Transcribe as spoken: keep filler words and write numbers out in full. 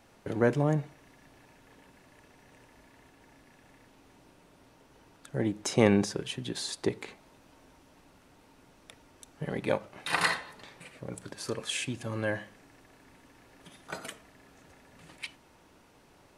A red line. It's already tinned, so it should just stick. There we go. I'm going to put this little sheath on there.